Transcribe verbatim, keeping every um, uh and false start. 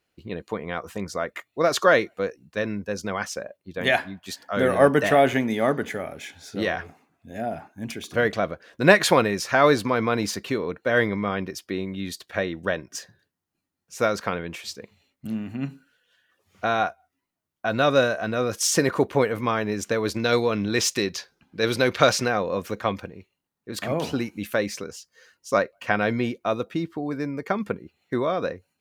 you know, pointing out things like, well, that's great, but then there's no asset. You don't, yeah. you just own They're arbitraging debt. the arbitrage. So, yeah. Yeah. Interesting. Very clever. The next one is, how is my money secured? Bearing in mind it's being used to pay rent. So that was kind of interesting. Mm-hmm. Uh, another, another cynical point of mine is there was no one listed. There was no personnel of the company. It was completely oh. faceless. It's like, can I meet other people within the company? Who are they?